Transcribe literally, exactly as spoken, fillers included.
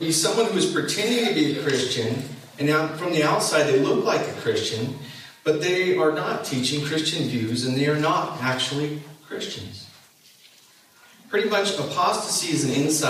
He's someone who is pretending to be a Christian, and now from the outside they look like a Christian, but they are not teaching Christian views, and they are not actually Christians. Pretty much apostasy is an inside